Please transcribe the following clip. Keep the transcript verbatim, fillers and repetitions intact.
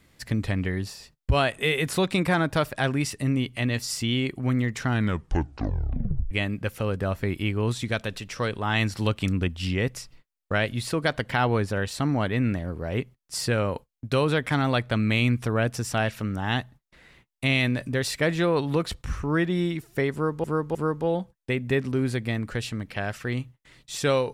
contenders. But it's looking kind of tough, at least in the N F C, when you're trying to put them. Again, the Philadelphia Eagles. You got the Detroit Lions looking legit, right? You still got the Cowboys that are somewhat in there, right? So those are kind of like the main threats aside from that. And their schedule looks pretty favorable. They did lose again Christian McCaffrey. So